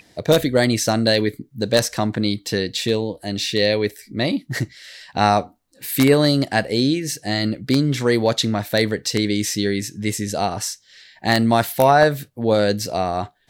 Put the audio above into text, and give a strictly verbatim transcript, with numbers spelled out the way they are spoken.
a perfect rainy Sunday with the best company to chill and share with me. uh, feeling at ease and binge rewatching my favorite T V series, This Is Us. And my five words are